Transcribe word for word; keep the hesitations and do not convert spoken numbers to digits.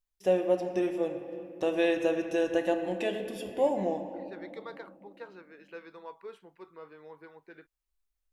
Si t'avais pas ton téléphone, t'avais, t'avais ta, ta carte bancaire et tout sur toi ou moi? J'avais que ma carte bancaire, j'avais, je l'avais dans ma poche, mon pote m'avait enlevé mon téléphone.